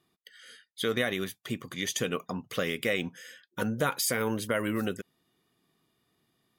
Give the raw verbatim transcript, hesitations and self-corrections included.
So the idea was people could just turn up and play a game. And that sounds very run of the